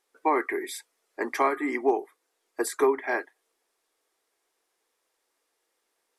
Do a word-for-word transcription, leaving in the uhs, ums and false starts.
laboratories and tried to evolve as Goathead.